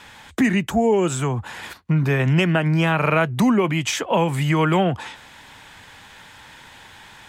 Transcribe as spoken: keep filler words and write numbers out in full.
spirituoso de Nemanja Radulović au violon.